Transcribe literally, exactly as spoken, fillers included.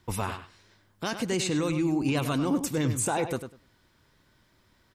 טובה. רק כדי שלא יהיו אי הבנות באמצע את...